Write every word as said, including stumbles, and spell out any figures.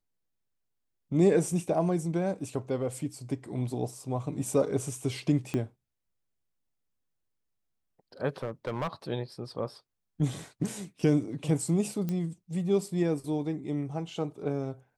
Nee, es ist nicht der Ameisenbär. Ich glaube, der wäre viel zu dick, um sowas zu machen. Ich sag, es ist das Stinktier. Alter, der macht wenigstens was. Ken, kennst du nicht so die Videos, wie er so Ding im Handstand äh,